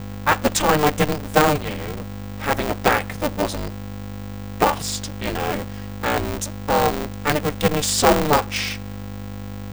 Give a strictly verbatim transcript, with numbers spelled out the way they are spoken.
at the time I didn't value having a back that wasn't bust, you know, and um, and it would give me so much